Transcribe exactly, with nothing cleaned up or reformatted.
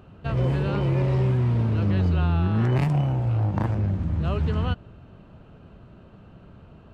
Lo que es la, la última mano.